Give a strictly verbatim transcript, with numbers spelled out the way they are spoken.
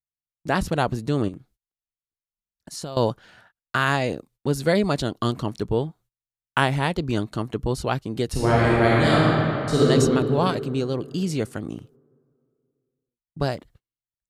That's what I was doing. So I was very much un- uncomfortable. I had to be uncomfortable so I can get to where I am right now. So the next time I go out, it can be a little easier for me. But